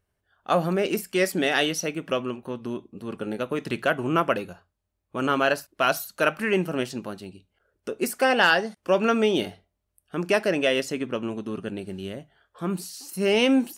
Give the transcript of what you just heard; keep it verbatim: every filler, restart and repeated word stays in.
अब हमें इस केस में आईएसआई की प्रॉब्लम को दूर दूर करने का कोई तरीका ढूंढना पड़ेगा, वरना हमारे पास करप्टेड इन्फॉर्मेशन पहुंचेगी। तो इसका इलाज प्रॉब्लम में ही है। हम क्या करेंगे आईएसआई की प्रॉब्लम को दूर करने के लिए? हम सेम